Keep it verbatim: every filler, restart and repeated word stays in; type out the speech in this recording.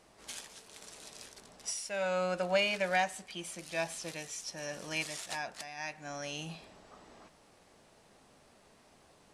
So the way the recipe suggested is to lay this out diagonally.